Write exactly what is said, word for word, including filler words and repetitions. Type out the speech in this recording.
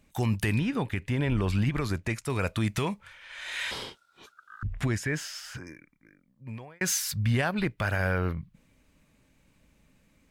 contenido que tienen los libros de texto gratuito, pues es no es viable para